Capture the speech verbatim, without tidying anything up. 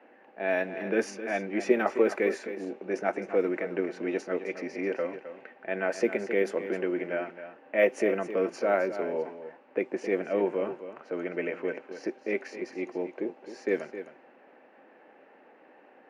And in this, and you see in our first case, there's nothing further we can do, so we just know x is zero. And in our second case, what we're going to do, we're going to add seven on both sides, or take the seven over, so we're going to be left with x is equal to seven.